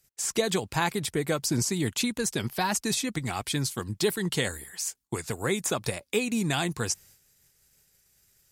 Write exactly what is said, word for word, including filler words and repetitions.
Schedule package pickups and see your cheapest and fastest shipping options from different carriers with rates up to eighty-nine percent.